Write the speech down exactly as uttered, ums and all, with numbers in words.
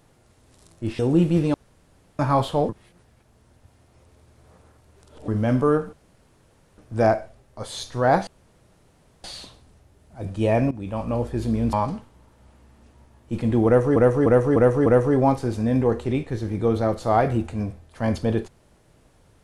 Should we be the only in the household? Remember that a stress, again, we don't know if his immune system is on. He can do whatever, whatever, whatever, whatever, whatever he wants as an indoor kitty, because if he goes outside, he can transmit it